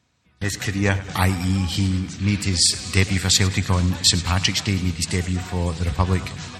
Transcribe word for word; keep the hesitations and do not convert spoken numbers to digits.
His career, that is he made his debut for Celtic on St Patrick's Day, made his debut for the Republic